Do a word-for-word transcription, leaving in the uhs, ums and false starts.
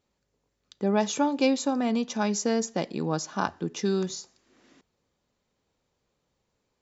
The restaurant gave so many choices that it was hard to choose